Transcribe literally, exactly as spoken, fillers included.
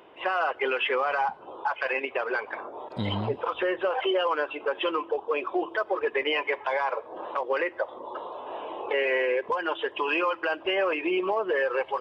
que lo llevara a Serenita Blanca. Uh-huh. Entonces eso hacía una situación un poco injusta porque tenían que pagar los boletos. Eh, bueno, se estudió el planteo y vimos de reforzar